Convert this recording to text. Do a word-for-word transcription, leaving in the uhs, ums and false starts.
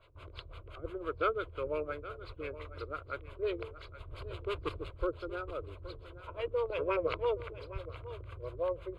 I've never done it so long. I understand it. I think it's the personality. I know that one of the long things